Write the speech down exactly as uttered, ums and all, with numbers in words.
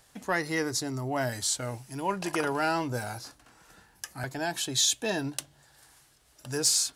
right here that's in the way. So in order to get around that, I can actually spin this